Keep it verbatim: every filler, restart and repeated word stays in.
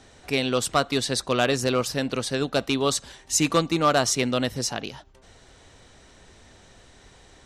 que en los patios escolares de los centros educativos sí continuará siendo necesaria.